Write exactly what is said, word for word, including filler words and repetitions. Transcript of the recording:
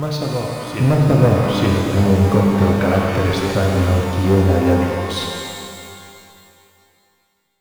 Massa bo, sí. Massa bo, sí, tenint en compte el caràcter estrany del guió d'allà dins.